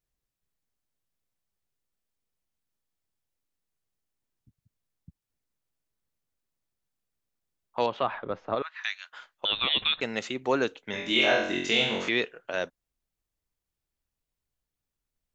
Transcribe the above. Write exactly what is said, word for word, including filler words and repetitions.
هو صح، بس هقول لك حاجه. هو بيقول لك ان في بولت من دقيقه لدقيقتين، وفي